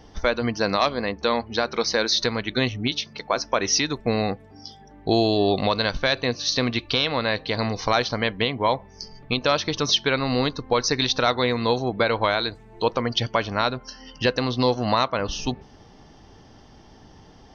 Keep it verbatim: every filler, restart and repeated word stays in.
foi dois mil e dezenove, né? Então já trouxeram o sistema de Gunsmith, que é quase parecido com o Modern Warfare. Tem o sistema de Camo, né? Que é camuflagem, também é bem igual. Então acho que eles estão se inspirando muito. Pode ser que eles tragam aí um novo Battle Royale totalmente repaginado. Já temos um novo mapa, né? O Super